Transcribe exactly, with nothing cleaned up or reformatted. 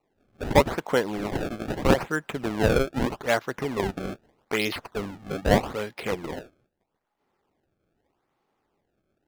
Subsequently, he was transferred to the Royal East African Navy, based in Mombasa, Kenya.